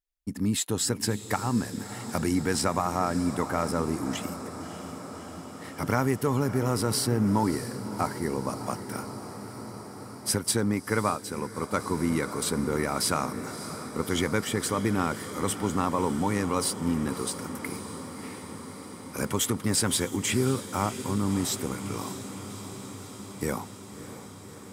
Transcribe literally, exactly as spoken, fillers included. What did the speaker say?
mít místo srdce kámen, aby ji bez zaváhání dokázal využít. A právě tohle byla zase moje Achillova pata. Srdce mi krvácelo pro takový, jako jsem byl já sám, protože ve všech slabinách rozpoznávalo moje vlastní nedostatky. Ale postupně jsem se učil a ono mi to vedlo. Jo.